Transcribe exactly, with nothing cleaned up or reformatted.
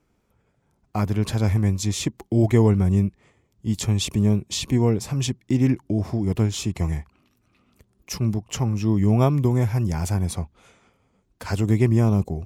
아들을 찾아 헤맨 지 십오 개월 만인 이천십이년 십이월 삼십일일 오후 여덟 시경에 충북 청주 용암동의 한 야산에서 가족에게 미안하고